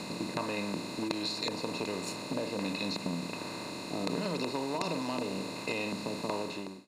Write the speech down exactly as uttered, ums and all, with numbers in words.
becoming used in some sort of measurement instrument. Uh, remember, there's a lot of money in psychology.